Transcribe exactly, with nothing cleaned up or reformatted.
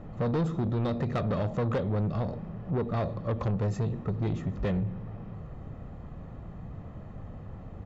For those who do not take up the offer, Grab will not work out a compensation package with them.